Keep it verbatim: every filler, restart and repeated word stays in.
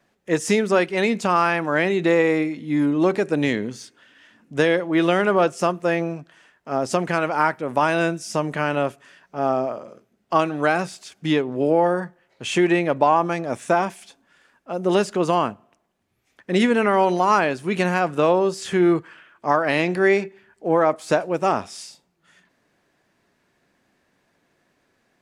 It seems like any time or any day you look at the news, there we learn about something, uh, some kind of act of violence, some kind of uh, unrest, be it war, a shooting, a bombing, a theft. Uh, the list goes on. And even in our own lives, we can have those who are angry or upset with us.